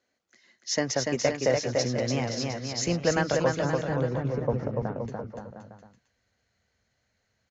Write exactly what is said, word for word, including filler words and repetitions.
Sense arquitectes, sense enginyers, simplement recolzant els moviments i confrontant.